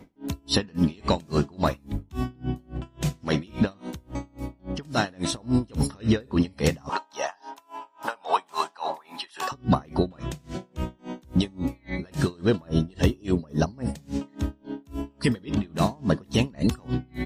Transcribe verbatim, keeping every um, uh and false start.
sẽ định nghĩa con người của mày. Mày biết đó, chúng ta đang sống trong một thế giới của những kẻ đạo đức giả, nơi mỗi người cầu nguyện cho sự thất bại của mày, nhưng lại cười với mày như thể yêu mày lắm ấy. Khi mày biết điều đó, mày có chán nản không?